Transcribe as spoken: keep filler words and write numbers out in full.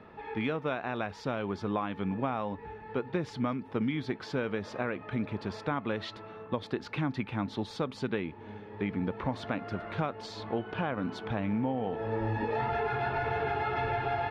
The other L S O was alive and well, but this month the music service Eric Pinkett established lost its county council subsidy, leaving the prospect of cuts or parents paying more.